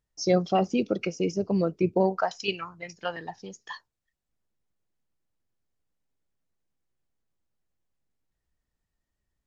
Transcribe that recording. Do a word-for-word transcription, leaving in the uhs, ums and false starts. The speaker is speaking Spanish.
Fue así porque se hizo como tipo un casino dentro de la fiesta.